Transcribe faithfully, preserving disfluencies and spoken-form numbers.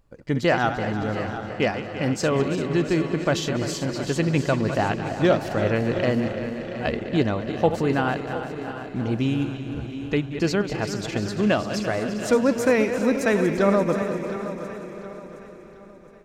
Get out there in general. Yeah, and so the, the, the question is, does anything come with that? Yeah. Right, and, and uh, you know, hopefully not. Maybe they deserve to have some strings. Who knows, right? So let's say let's say we've done all the